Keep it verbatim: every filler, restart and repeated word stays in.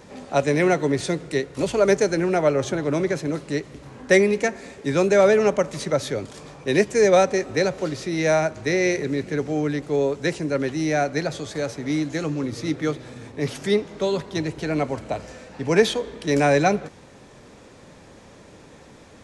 a tener una comisión que no solamente a tener una valoración económica, sino que técnica, y donde va a haber una participación en este debate de las policías, del Ministerio Público, de Gendarmería, de la sociedad civil, de los municipios, en fin, todos quienes quieran aportar. Y por eso que en adelante